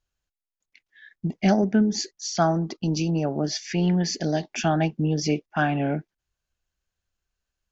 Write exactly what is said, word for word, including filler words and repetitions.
The album's sound engineer was famous electronic music pioneer